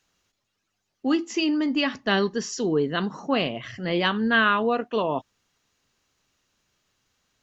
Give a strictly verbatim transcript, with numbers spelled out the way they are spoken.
Wyt ti'n mynd i adael dy swydd am chwech neu am naw o'r gloch?